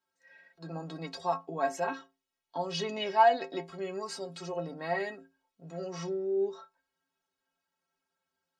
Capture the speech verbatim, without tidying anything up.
de m'en donner trois au hasard. En général, les premiers mots sont toujours les mêmes. Bonjour,